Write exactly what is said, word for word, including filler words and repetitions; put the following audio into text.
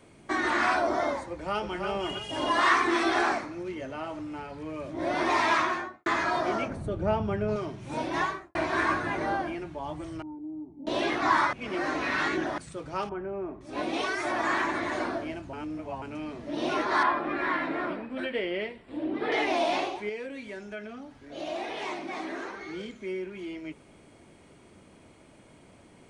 సుఖామణో నువ్వు ఎలా ఉన్నావు? సుఖామణు నేను బాగున్నాను. సుఖామణు నేను బాగున్నాను. ఇంగులుడే పేరు ఎందను నీ పేరు ఏమిటి?